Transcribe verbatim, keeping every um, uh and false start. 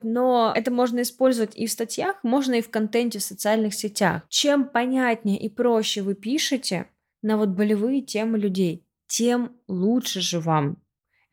Но это можно использовать и в статьях, можно и в контенте в социальных сетях. Чем понятнее и проще вы пишете на вот болевые темы людей, тем лучше же вам.